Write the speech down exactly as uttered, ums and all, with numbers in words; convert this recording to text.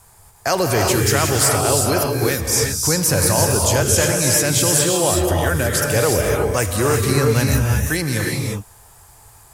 Elevate your travel style with Quince. Quince has all the jet-setting essentials you'll want for your next getaway, like European linen, premium